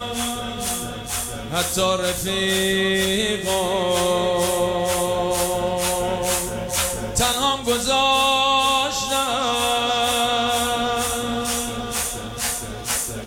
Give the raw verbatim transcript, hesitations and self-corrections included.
حتی رفیقا تنهام گذاشتم